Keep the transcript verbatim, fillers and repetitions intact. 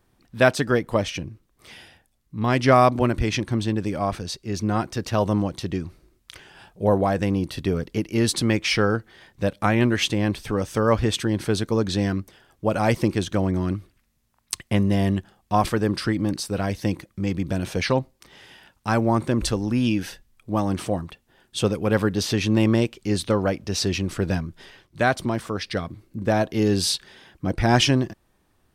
That's a great question. My job when a patient comes into the office is not to tell them what to do or why they need to do it. It is to make sure that I understand through a thorough history and physical exam what I think is going on, and then offer them treatments that I think may be beneficial. I want them to leave well-informed so that whatever decision they make is the right decision for them. That's my first job. That is my passion.